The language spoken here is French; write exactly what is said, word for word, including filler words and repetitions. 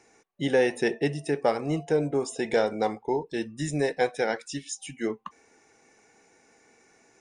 Il a été édité par Nintendo Sega Namco et Disney Interactive Studios.